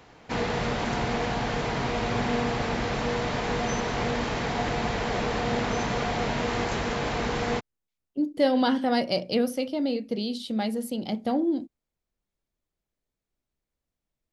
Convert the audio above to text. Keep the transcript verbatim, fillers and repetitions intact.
Então, Marta, mas, é, eu sei que é meio triste, mas assim, é tão